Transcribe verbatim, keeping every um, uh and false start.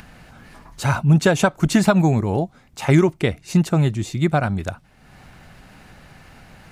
자, 문자 샵 구칠삼공으로 자유롭게 신청해 주시기 바랍니다.